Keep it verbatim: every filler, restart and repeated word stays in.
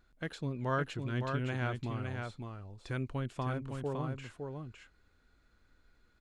Excellent march Excellent of nineteen and a half miles. ten point five before lunch. Before lunch.